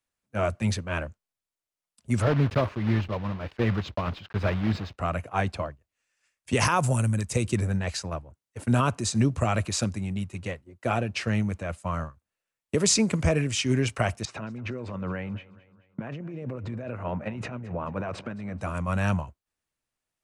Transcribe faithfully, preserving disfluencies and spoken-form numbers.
uh, things that matter. You've heard me talk for years about one of my favorite sponsors because I use this product, iTarget. If you have one, I'm going to take you to the next level. If not, this new product is something you need to get. You got to train with that firearm. You ever seen competitive shooters practice timing drills on the range? Imagine being able to do that at home anytime you want without spending a dime on ammo.